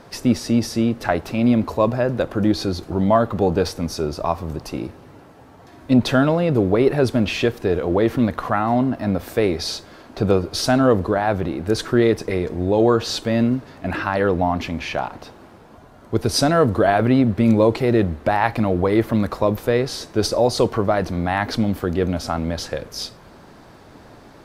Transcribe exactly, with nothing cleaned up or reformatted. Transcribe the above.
sixty C C titanium clubhead that produces remarkable distances off of the tee. Internally, the weight has been shifted away from the crown and the face to the center of gravity. This creates a lower spin and higher launching shot. With the center of gravity being located back and away from the club face, this also provides maximum forgiveness on mishits.